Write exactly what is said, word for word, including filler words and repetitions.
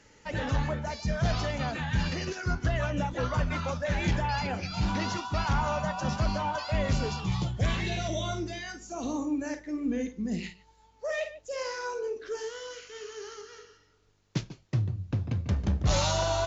That can make me break down and cry. Oh,